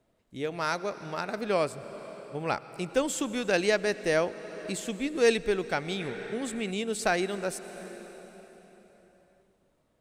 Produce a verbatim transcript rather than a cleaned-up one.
E é uma água maravilhosa. Vamos lá. Então subiu dali a Betel, e subindo ele pelo caminho, uns meninos saíram das